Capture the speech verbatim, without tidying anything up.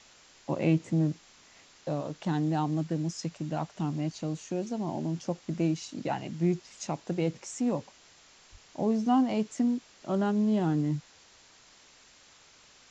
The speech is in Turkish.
O eğitimi e, kendi anladığımız şekilde aktarmaya çalışıyoruz ama onun çok bir değiş yani büyük çapta bir etkisi yok. O yüzden eğitim önemli yani.